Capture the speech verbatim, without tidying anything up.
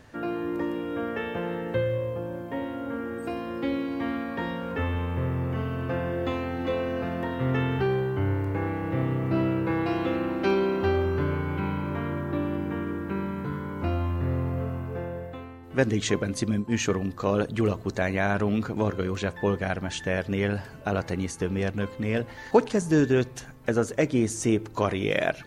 Vendégségben című műsorunkkal Gyulak után járunk Varga József polgármesternél, állattenyésztő mérnöknél. Hogy kezdődött ez az egész szép karrier?